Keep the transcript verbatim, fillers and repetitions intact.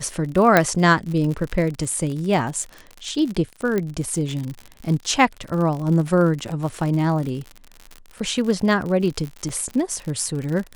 As for Doris not being prepared to say yes, she deferred decision and checked Earl on the verge of a finality, for she was not ready to dismiss her suitor